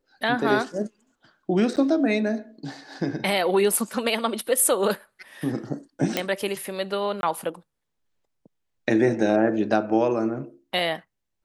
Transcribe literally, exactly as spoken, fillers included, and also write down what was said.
Aham. Interessante. O Wilson também, né? É, o Wilson também é nome de pessoa. Lembra aquele filme do Náufrago? É verdade, da bola, né? É.